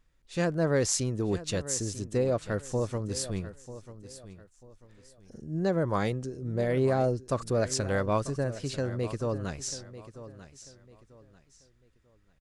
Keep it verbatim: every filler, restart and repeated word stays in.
She had never seen the wood yet since the day of her fall from the swing. Never mind, Mary, I'll talk to Alexander about it and he shall make it all nice.